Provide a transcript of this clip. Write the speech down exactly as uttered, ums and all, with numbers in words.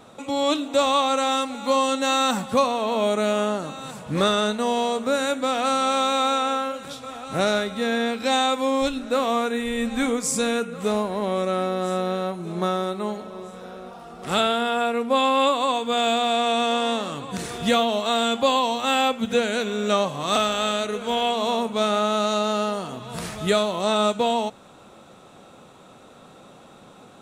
بول دارم گناهکارم منو ببخش اگه قبول داری دوست دارم منو اربابم یا ابا عبدالله اربابم یا ابا